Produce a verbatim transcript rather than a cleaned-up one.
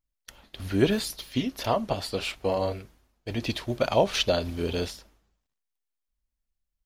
Du würdest viel Zahnpasta sparen, wenn du die Tube aufschneiden würdest.